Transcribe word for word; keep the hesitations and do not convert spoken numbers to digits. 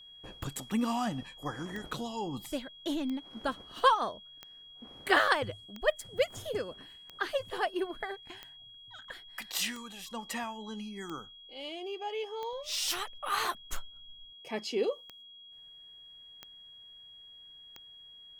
Put something on. Where are your clothes? They're in the hall. God, what's with you? I thought you were... Kachu, there's no towel in here. Anybody home? Shut up! Kachu?